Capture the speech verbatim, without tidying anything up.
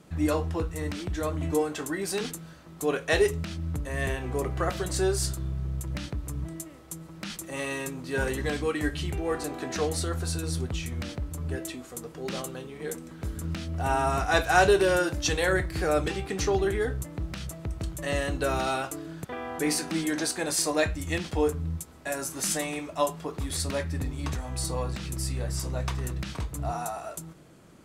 the output in eDrum, you go into Reason, go to Edit, and go to Preferences, and uh, you're going to go to your keyboards and control surfaces, which you get to from the pull down menu here. Uh, I've added a generic uh, MIDI controller here, and uh, basically you're just going to select the input as the same output you selected in eDrum. So as you can see, I selected uh,